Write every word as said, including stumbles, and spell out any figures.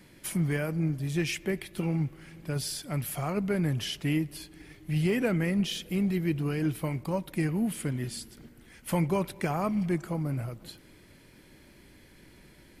werden, dieses Spektrum, das an Farben entsteht, wie jeder Mensch individuell von Gott gerufen ist, von Gott Gaben bekommen hat.